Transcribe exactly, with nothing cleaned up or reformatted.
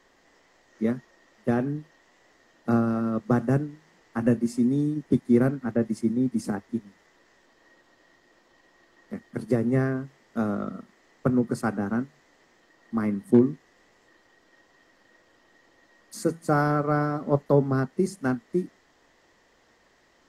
ya, dan uh, badan ada di sini, pikiran ada di sini di saat ini. Ya, kerjanya uh, penuh kesadaran, mindful. Secara otomatis nanti